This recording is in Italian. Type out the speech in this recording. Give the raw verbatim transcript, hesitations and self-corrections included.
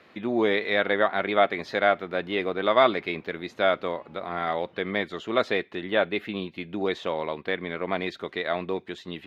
due è arrivata in serata da Diego Della Valle, che intervistato a otto e mezzo sulla sette, li ha definiti due sola, un termine romanesco che ha un doppio significato.